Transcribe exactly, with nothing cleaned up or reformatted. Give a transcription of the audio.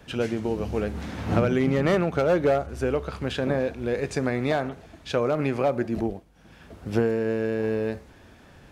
של הדיבור וכו'. אבל לענייננו כרגע זה לא כך משנה לעצם העניין שהעולם נברא בדיבור. ו...